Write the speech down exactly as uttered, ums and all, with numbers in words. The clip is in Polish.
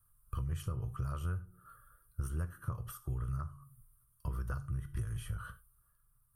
Pomyślał o Klarze, z lekka obskurna, o wydatnych piersiach.